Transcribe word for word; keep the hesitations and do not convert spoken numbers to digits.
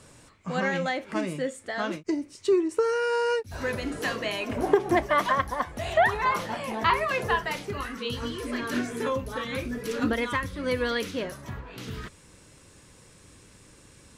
What honey, our life honey, consists of. Honey. It's Judy's life. Ribbon's so big. I always thought that too on babies, like they're so big. But it's actually really cute.